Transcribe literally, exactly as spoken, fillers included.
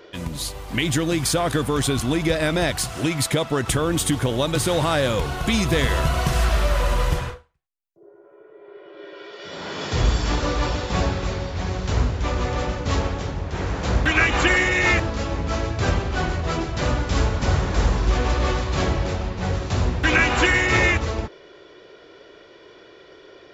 Major League Soccer versus Liga M X. Leagues Cup returns to Columbus, Ohio. Be there.